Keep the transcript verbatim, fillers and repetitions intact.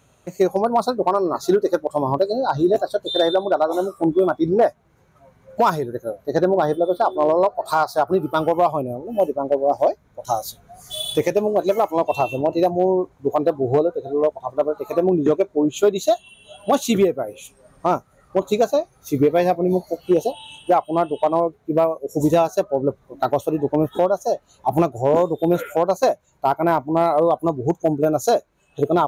সেই সময়ত মই আচলতে দোকানত নাছিলোঁ তেখেত প্ৰথম আহোঁতে, কিন্তু আহিলে তাৰপিছত তেখেত আহিলে মোৰ দাদাজনে মোক ফোন কৰি মাতি দিলে, মই আহিলোঁ তেখেত তেখেতে মোক আহি পেলাই কৈছে আপোনালোকৰ লগত কথা আছে, আপুনি দীপাংকৰ পৰা হয় নাই? বোলো মই দীপাংকৰ পৰা হয়, কথা আছে। তেখেতে মোক মাতিলে বোলে আপোনাৰ কথা আছে। মই তেতিয়া মোৰ দোকানতে বহুৱালে তেখেতৰ লগত কথা পতা, তেখেতে মোক নিজকে পৰিচয় দিছে, মই চি বি আই পৰা আহিছোঁ হাঁ। মই ঠিক আছে চি বি আই পৰা আহিছে, আপুনি মোক কি আছে যে আপোনাৰ দোকানৰ কিবা অসুবিধা আছে, প্ৰব্লেম কাগজ পাতি ডকুমেণ্টছ ফ্ৰড আছে, আপোনাৰ ঘৰৰ ডকুমেণ্টছ ফ্ৰড আছে, তাৰ কাৰণে আপোনাৰ আৰু আপোনাৰ বহুত কমপ্লেইন আছে, সেইটো কাৰণে